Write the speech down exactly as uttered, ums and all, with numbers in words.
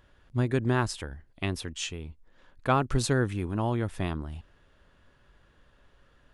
"My good master," answered she, "God preserve you and all your family."